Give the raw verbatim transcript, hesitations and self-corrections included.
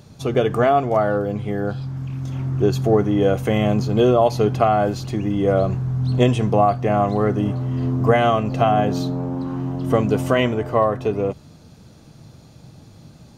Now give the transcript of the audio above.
So I've got a ground wire in here that's for the uh, fans, and it also ties to the um, engine block down where the ground ties from the frame of the car to the